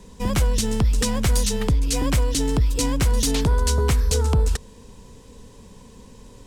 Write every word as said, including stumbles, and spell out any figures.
Я тоже, я тоже, я тоже, я тоже.